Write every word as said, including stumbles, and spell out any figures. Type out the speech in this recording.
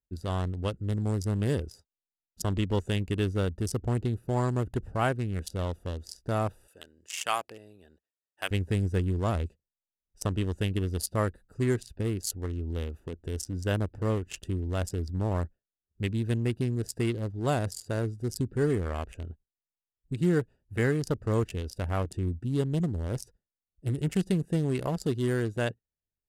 on what minimalism is. Some people think it is a disappointing form of depriving yourself of stuff and shopping and having things that you like. Some people think it is a stark, clear space where you live with this Zen approach to less is more, maybe even making the state of less as the superior option. We hear various approaches to how to be a minimalist. An interesting thing we also hear is that